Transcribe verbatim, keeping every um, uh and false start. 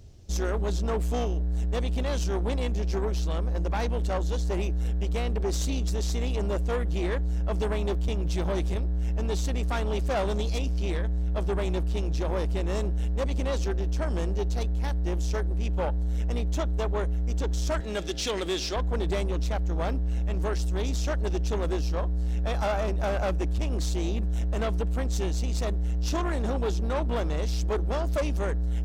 Nebuchadnezzar was no fool. Nebuchadnezzar went into Jerusalem, and the Bible tells us that he began to besiege the city in the third year of the reign of King Jehoiakim, and the city finally fell in the eighth year of the reign of King Jehoiakim. And then Nebuchadnezzar determined to take captive certain people, and he took that were he took certain of the children of Israel, according to Daniel chapter one and verse three, certain of the children of Israel, uh, and, uh, of the king's seed, and of the princes. He said, children in whom was no blemish, but well favored.